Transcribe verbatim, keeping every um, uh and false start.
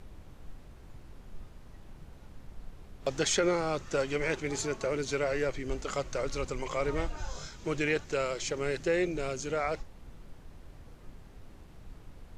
دشنت جمعية مينيسين التعاون الزراعية في منطقة عزرة المقارمة مديرية الشماليتين زراعة